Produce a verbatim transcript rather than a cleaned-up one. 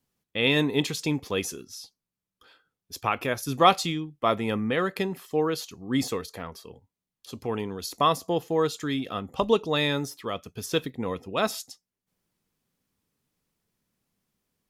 and interesting places. This podcast is brought to you by the American Forest Resource Council, supporting responsible forestry on public lands throughout the Pacific Northwest.